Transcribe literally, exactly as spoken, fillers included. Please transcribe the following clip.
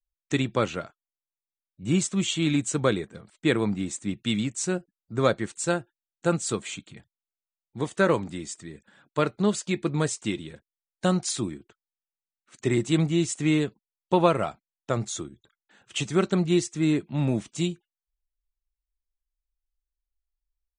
Три пажа. Действующие лица балета. В первом действии певица, два певца, танцовщики. Во втором действии портновские подмастерья танцуют. В третьем действии повара танцуют. В четвертом действии муфтий